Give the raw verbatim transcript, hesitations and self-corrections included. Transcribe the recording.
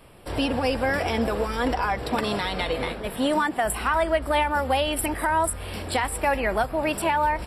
Speed waver and the wand are twenty-nine ninety-nine. If you want those Hollywood glamour waves and curls, just go to your local retailer